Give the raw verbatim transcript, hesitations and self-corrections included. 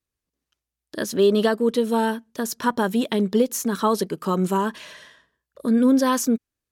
Das weniger Gute war, dass Papa wie ein Blitz nach Hause gekommen war, und nun saßen